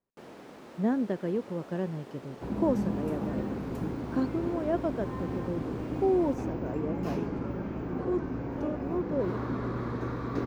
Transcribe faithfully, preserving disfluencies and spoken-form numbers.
なんだかよくわからないけど、黄砂がやばい。花粉もやばかったけど、黄砂がやばい。ほんと喉